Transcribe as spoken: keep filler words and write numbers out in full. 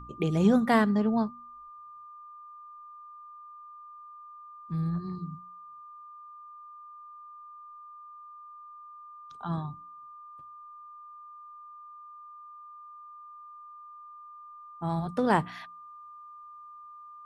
để lấy hương cam thôi đúng không? Ừm. Ờ. Ờ, tức là